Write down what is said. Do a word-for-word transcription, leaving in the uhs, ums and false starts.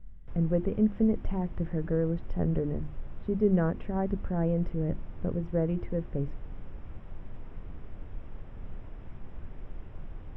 and with the infinite tact of her girlish tenderness, she did not try to pry into it, but was ready to efface